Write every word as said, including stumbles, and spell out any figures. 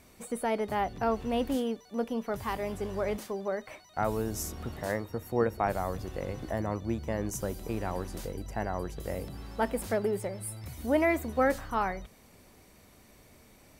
Decided that, oh, maybe looking for patterns in words will work. I was preparing for four to five hours a day, and on weekends, like eight hours a day, ten hours a day. Luck is for losers. Winners work hard.